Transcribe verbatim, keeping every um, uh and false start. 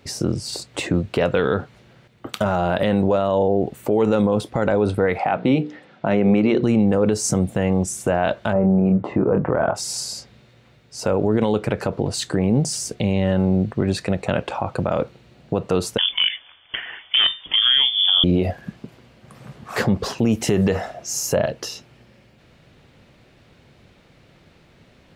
pieces together. Uh, and well, for the most part, I was very happy. I immediately noticed some things that I need to address. So we're going to look at a couple of screens, and we're just going to kind of talk about what those things are. The completed set.